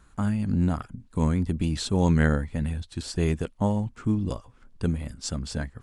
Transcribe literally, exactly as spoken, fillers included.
I am not going to be so American as to say that all true love demands some sacrifice.